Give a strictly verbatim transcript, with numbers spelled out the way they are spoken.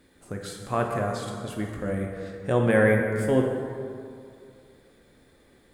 Netflix podcast as we pray. Hail Mary, full of